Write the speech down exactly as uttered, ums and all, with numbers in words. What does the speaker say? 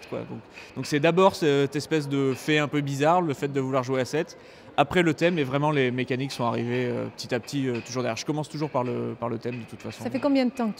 Quoi. Donc, donc c'est d'abord cette espèce de fait un peu bizarre, le fait de vouloir jouer à sept. Après le thème, et vraiment les mécaniques sont arrivées euh, petit à petit, euh, toujours derrière. Je commence toujours par le, par le thème de toute façon. Ça fait combien de temps que